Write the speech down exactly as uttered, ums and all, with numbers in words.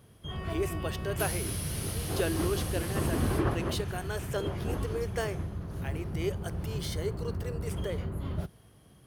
हे स्पष्टच आहे, जल्लोष करण्यासाठी प्रेक्षकांना संकेत मिळत आहे आणि ते अतिशय कृत्रिम दिसतंय.